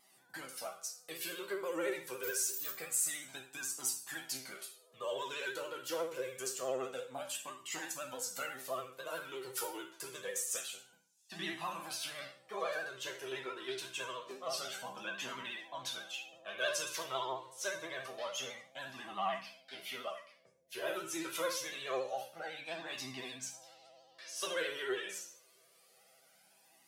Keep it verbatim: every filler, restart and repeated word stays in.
Good fact. If you look at my rating for this, you can see that this is pretty good. Normally I don't enjoy playing this genre that much, but Tradesman was very fun and I'm looking forward to the next session. To be a part of the stream, go ahead and check the link on the YouTube channel or search for Ballett Germany on Twitch. And that's it for now. Thanks again for watching and leave a like if you like. If you haven't seen the first video of playing and rating games, so here it is.